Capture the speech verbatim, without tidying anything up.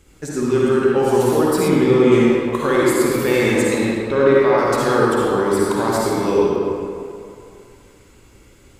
has delivered over fourteen million crates to fans in thirty-five territories across the globe.